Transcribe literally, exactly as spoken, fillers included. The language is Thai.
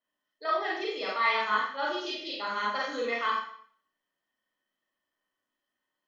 แล้วเงินที่เสียไปอะคะ แล้วที่คิดผิดอะคะ จะคืนไหมคะ?